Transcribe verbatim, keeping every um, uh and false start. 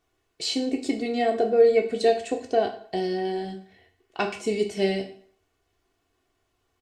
Şimdiki dünyada böyle yapacak çok da eee, aktivite